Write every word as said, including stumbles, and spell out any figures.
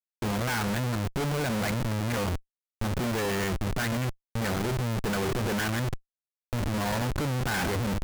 nó làm ấy, mình cứ mỗi lần đánh mình nhiều mình tin về tiếng Anh ấy, nhiều lúc tiền đầu của Việt Nam ấy nó cứ tả về hình